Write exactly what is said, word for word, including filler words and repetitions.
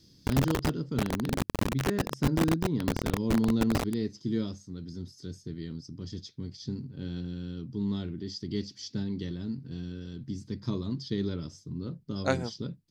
Bence o taraf önemli. Bir de sen de dedin ya mesela hormonlarımız bile etkiliyor aslında bizim stres seviyemizi. Başa çıkmak için e, bunlar bile işte geçmişten gelen, e, bizde kalan şeyler aslında, Aynen. davranışlar.